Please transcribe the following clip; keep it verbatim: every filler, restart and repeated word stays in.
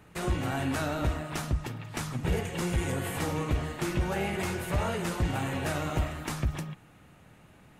My love, completely a fool, been waiting for you, my love.